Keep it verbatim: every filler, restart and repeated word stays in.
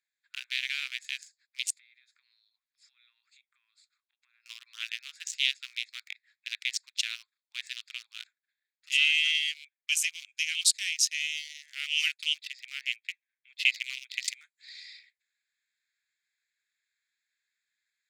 alberga a veces misterios como ufológicos o paranormales. No sé si es la misma que de la que he escuchado o es en otro lugar. Eh, pues digo, digamos que ahí se ha muerto muchísima gente, muchísima, muchísima.